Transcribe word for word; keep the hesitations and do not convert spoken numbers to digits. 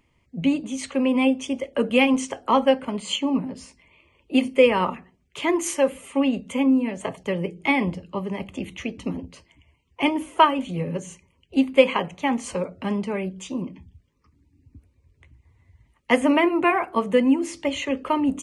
be discriminated against other consumers if they are cancer-free ten years after the end of an active treatment, and five years if they had cancer under eighteen. As a member of the new special committee